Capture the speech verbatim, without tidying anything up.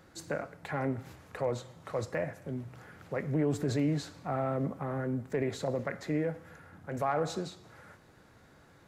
that can cause cause death, and like Weil's disease um, and various other bacteria and viruses.